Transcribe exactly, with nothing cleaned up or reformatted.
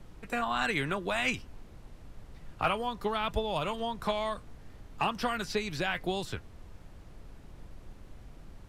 Get the hell out of here. No way. I don't want Garoppolo. I don't want Carr. I'm trying to save Zach Wilson.